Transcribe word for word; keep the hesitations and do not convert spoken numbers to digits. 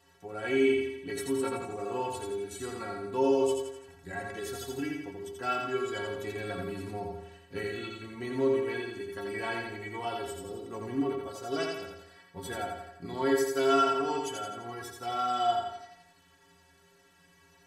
por ahí le expulsan a un jugador, se le lesionan dos, ya empieza a sufrir por los cambios, ya no tiene la mismo, el mismo nivel de calidad individual. Lo mismo le pasa al Atlas. O sea, no está Rocha, no está